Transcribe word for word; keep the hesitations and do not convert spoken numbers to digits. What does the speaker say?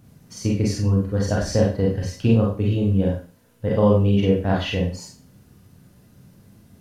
Sigismund was accepted as king of Bohemia by all major factions.